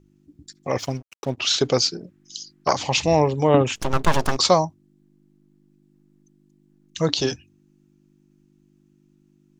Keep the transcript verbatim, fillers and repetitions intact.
À la fin, quand tout s'est passé. Bah, franchement, moi, je t'en même pas j'attends que ça. Hein. Ok.